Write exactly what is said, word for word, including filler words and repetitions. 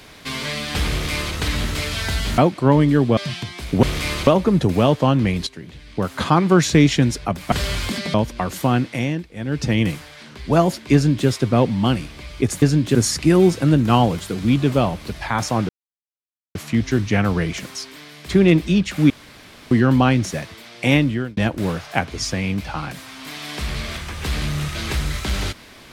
Outgrowing your wealth. Welcome to Wealth on Main Street, where conversations about wealth are fun and entertaining. Wealth isn't just about money. It isn't just the skills and the knowledge that we develop to pass on to future generations. Tune in each week for your mindset and your net worth at the same time.